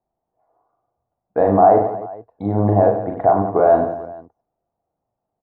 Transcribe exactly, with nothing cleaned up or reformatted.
They might even have become friends.